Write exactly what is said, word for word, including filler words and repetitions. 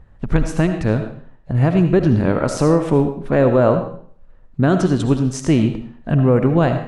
The prince thanked her, and having bidden her a sorrowful farewell, mounted his wooden steed and rode away.